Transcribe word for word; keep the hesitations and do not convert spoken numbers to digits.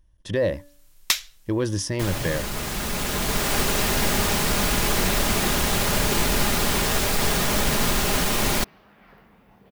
Today, it was the same affair.